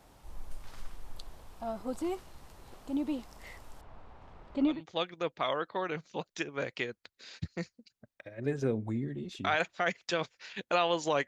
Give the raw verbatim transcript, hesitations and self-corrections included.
Uh, Jose, can you be? Can you be? Unplug the power cord and plugged it back in. That is a weird issue. I I don't, and I was like,